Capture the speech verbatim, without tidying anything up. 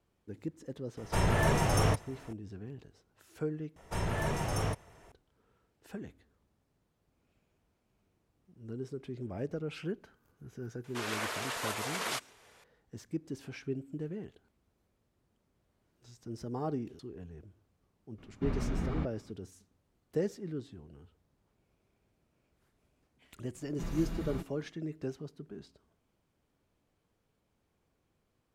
Da gibt es etwas, was nicht von dieser Welt ist. Völlig. Völlig. Und dann ist natürlich ein weiterer Schritt, dass er sagt, wenn er in der Gesamtheit drin ist, es gibt das Verschwinden der Welt. Das ist dann Samadhi zu erleben. Und spätestens dann weißt du, dass das Illusion ist. Letzten Endes wirst du dann vollständig das, was du bist.